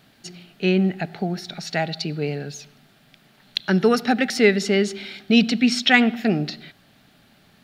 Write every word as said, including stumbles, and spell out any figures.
in a post-austerity Wales. And those public services need to be strengthened